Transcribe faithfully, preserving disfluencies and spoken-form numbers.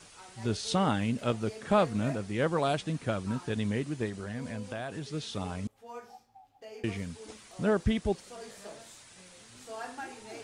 the sign of the covenant, of the everlasting covenant that he made with Abraham, and that is the sign of vision. There are people